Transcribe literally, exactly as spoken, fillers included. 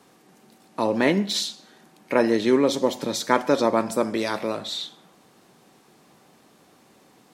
Almenys, rellegiu les vostres cartes abans d'enviar-les.